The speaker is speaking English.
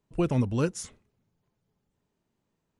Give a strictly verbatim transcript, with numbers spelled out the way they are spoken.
with on the blitz.